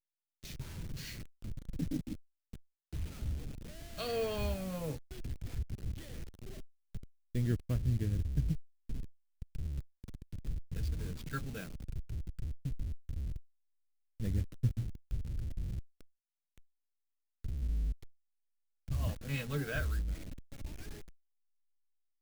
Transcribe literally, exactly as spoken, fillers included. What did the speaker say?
Oh! Finger fucking good. Yes, it is. Triple down. Nigga. Oh man, look at that rebound.